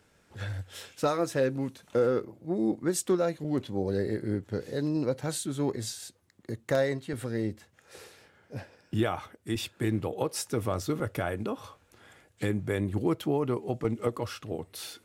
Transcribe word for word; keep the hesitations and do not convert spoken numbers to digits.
Sag uns, Helmut, äh, wo willst du like gut worden in Öpe? Und was hast du so, ist kein verrät? Ja, ich bin der Otzte, war so kein doch. Und bin gut wurde auf ein Öckerstrot.